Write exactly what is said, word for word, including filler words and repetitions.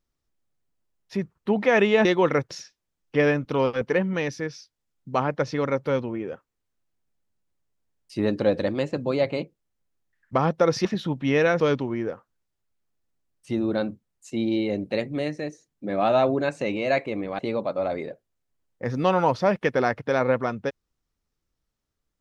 Si tú quedarías ciego el resto, que dentro de tres meses vas a estar ciego el resto de tu vida. Si dentro de tres meses voy a qué, Vas a estar ciego si supieras todo de tu vida. si durante, si en tres meses me va a dar una ceguera que me va a ciego para toda la vida. Es, no, no, no, sabes que te la, que te la replanteé.